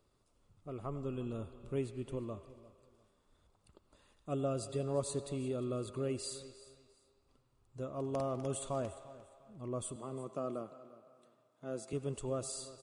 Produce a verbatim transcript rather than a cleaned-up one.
Alhamdulillah, praise be to Allah. Allah's generosity, Allah's grace, the Allah Most High, Allah subhanahu wa ta'ala has given to us